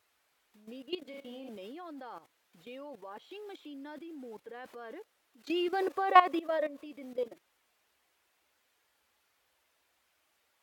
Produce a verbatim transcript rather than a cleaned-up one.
मिगी यकीन नेईं औंदा जे ओह् वाशिंग मशीना दी मोटरै पर जीवन भरै दी वारंटी दिंदे न।